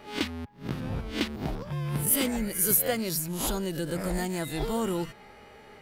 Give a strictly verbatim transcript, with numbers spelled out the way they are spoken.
Zanim zostaniesz zmuszony do dokonania wyboru,